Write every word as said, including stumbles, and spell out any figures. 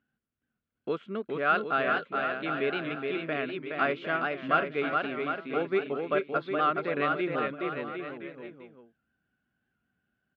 ਉਸਨੂੰ ਖਿਆਲ ਆਇਆ ਕਿ ਮੇਰੀ ਨਿੱਕੀ ਭੈਣ ਆਇਸ਼ਾ ਮਰ ਗਈ ਸੀ, ਉਹ ਵੀ ਉੱਪਰ ਅਸਮਾਨ ਤੇ ਰਹਿੰਦੀ ਹੋਵੇ।